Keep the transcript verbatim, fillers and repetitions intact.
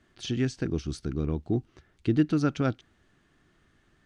trzydziestego szóstego roku, kiedy to zaczęła